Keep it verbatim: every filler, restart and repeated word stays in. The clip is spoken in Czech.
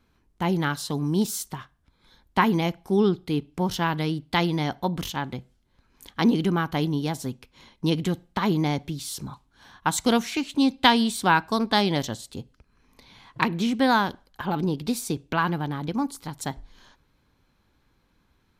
Tajná jsou místa. Tajné kulty pořádají tajné obřady. A někdo má tajný jazyk, někdo tajné písmo. A skoro všichni tají svá konta i neřesti. A když byla hlavně kdysi plánovaná demonstrace,